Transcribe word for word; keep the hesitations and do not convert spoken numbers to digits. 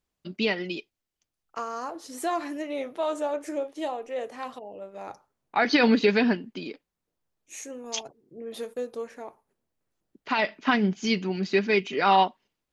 很便利。啊，学校还能给你报销车票，这也太好了吧？而且我们学费很低。是吗？你们学费多少？怕怕你嫉妒，我们学费只要